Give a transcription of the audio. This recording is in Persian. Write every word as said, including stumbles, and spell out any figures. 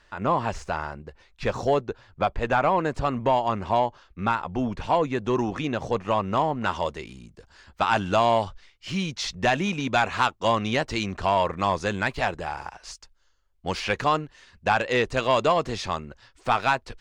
آنها هستند که خود و پدرانتان با آنها معبودهای دروغین خود را نام نهاده اید و الله هیچ دلیلی بر حقانیت این کار نازل نکرده است. مشرکان در اعتقاداتشان فقط